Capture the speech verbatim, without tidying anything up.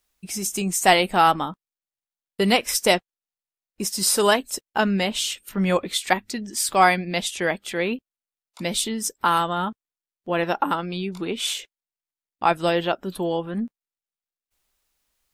existing static armor. The next step is to select a mesh from your extracted Skyrim mesh directory, meshes, armor, whatever armor you wish. I've loaded up the Dwarven.